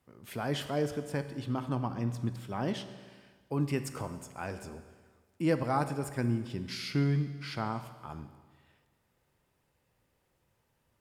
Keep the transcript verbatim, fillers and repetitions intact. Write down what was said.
fleischfreies Rezept. Ich mache nochmal eins mit Fleisch. Und jetzt kommt's. Also, ihr bratet das Kaninchen schön scharf an.